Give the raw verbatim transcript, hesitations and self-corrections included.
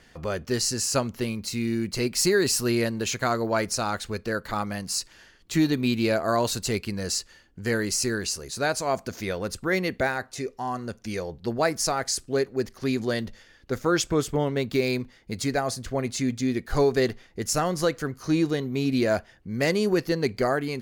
But this is something to take seriously, and the Chicago White Sox, with their comments to the media, are also taking this very seriously. So that's off the field. Let's bring it back to on the field. The White Sox split with Cleveland, the first postponement game in two thousand twenty-two due to COVID. It sounds like from Cleveland media, many within the Guardian